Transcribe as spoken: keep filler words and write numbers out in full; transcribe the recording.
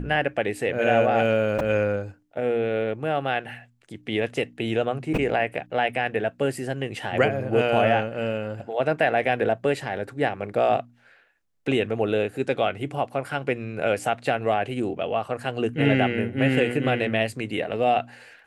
น่าจะปฏิเสธไม่ได้ว่าเออเออเออเมื่อประมาณกี่ปีแล้วเจ็ดปีแล้วมั้งที่รายการรายการ The Rapper ซีซั่นหนึ่งฉายบน Workpoint อ่ะผมว่าตั้งแต่รายการ The Rapper ฉายแล้วทุกอย่างมันก็เปลี่ยนไปหมดเลยคือแต่ก่อนฮิปฮอปค่อนข้างเป็นเอ่อซับจานราที่อยู่แบบว่าค่อนข้างลึกในระดับหนึ่งไม่เคยขึ้นมาในแมสมีเดียแล้วก็